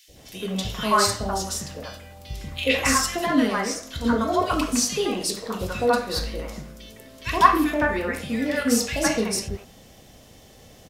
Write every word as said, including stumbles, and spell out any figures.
the entire star system. It has seven layers, and the one you can see is called the photosphere. Back in February, the European Space Agency